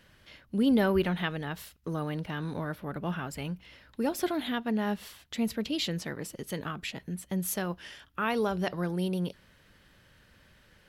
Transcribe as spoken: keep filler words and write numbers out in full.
We know we don't have enough low-income or affordable housing. We also don't have enough transportation services and options. And so I love that we're leaning